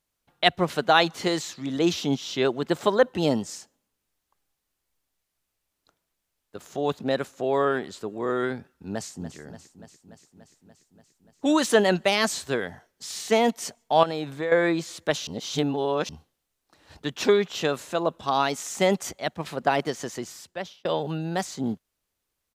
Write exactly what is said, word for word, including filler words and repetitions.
Epaphroditus' relationship with the Philippians. The fourth metaphor is the word messenger. Who is an ambassador sent on a very special mission? The church of Philippi sent Epaphroditus as a special messenger